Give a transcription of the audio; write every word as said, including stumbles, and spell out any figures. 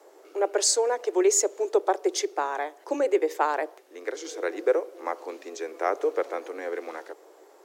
Una persona che volesse appunto partecipare, come deve fare? L'ingresso sarà libero ma contingentato, pertanto noi avremo una capacità.